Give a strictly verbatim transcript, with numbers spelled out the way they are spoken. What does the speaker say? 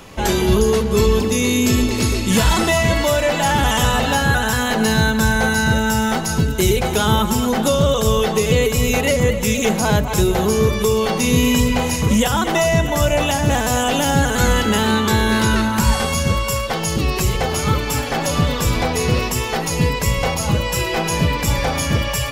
तू गोदी यामे मोर लालानमा एक गो दे रे दिहा तू गोदी यामे मोर लालानमा